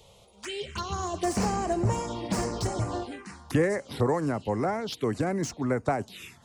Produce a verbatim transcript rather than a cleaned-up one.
Και χρόνια πολλά στο Γιάννη Σκουλετάκη.